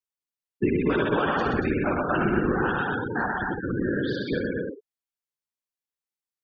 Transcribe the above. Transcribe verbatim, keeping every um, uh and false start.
The political activity of underground activists